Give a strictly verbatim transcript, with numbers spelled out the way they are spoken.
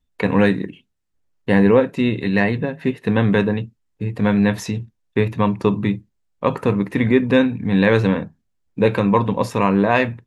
كان قليل. يعني دلوقتي اللعيبة في اهتمام بدني، في اهتمام نفسي، في اهتمام طبي أكتر بكتير جدا من اللعيبة زمان. ده كان برضو مؤثر على اللاعب